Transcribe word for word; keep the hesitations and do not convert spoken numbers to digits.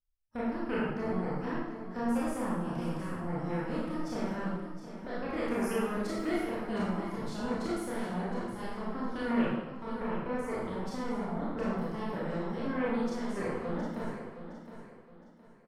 Bạn thúc đẩy tuần hoàn khác khá dễ dàng để thành thạo ở hầu hết các trại hang. Bạn có thể thử dùng một chiếc bếp gập đầu hay thậm chí một chiếc xe máy bằng tay không khăn khi này, hoặc phải qua dậy đóng chai bằng nước đường và tay vào đó hãy rơi đi chai rượu có đất vật.